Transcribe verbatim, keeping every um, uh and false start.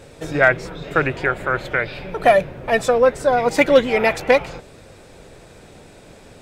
Yeah, it's pretty clear first pick. Okay, and so let's uh, let's take a look at your next pick.